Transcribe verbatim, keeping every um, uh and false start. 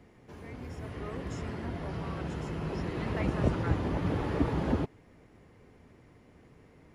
Venice approach, yun na po mga chismosa. Yun tayo sasakay.